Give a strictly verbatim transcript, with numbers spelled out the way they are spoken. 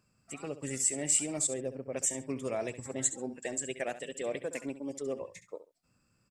L'articolo acquisizione sia una solida preparazione culturale che fornisca competenze di carattere teorico e tecnico-metodologico.